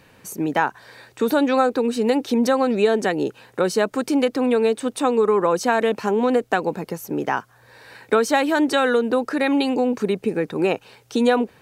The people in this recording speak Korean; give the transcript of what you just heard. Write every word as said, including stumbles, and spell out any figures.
있습니다. 조선중앙통신은 김정은 위원장이 러시아 푸틴 대통령의 초청으로 러시아를 방문했다고 밝혔습니다. 러시아 현지 언론도 크렘린궁 브리핑을 통해 기념